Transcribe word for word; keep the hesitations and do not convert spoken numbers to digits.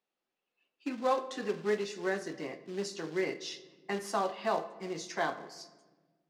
He wrote to the British resident, Mister Rich, and sought help in his travels.